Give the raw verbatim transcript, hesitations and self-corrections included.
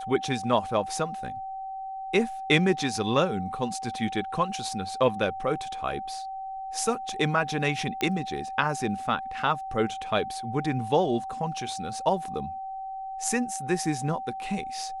which is not of something. If images alone constituted consciousness of their prototypes, such imagination images as in fact have prototypes would involve consciousness of them. Since this is not the case,